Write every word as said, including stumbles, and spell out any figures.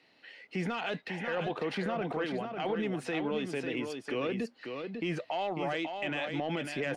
He's not a terrible coach. He's not a great one. I wouldn't even say really say that he's good. He's all right, and at moments he has